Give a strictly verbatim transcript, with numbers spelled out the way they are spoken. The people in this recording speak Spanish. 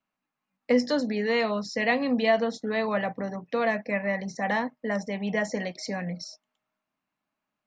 Estos vídeos serán enviados luego a la productora que realizará las debidas selecciones.